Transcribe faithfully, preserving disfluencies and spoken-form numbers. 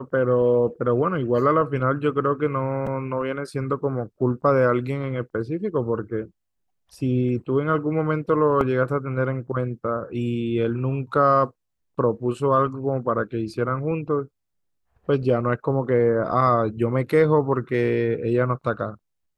pero, pero bueno, igual a la final yo creo que no, no viene siendo como culpa de alguien en específico, porque si tú en algún momento lo llegaste a tener en cuenta y él nunca propuso algo como para que hicieran juntos, pues ya no es como que, ah, yo me quejo porque ella no está acá.